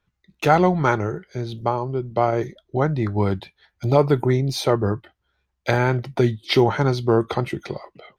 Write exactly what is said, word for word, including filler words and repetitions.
Gallow Manor is bounded by Wendywood, another green suburb, and the Johannesburg Country Club.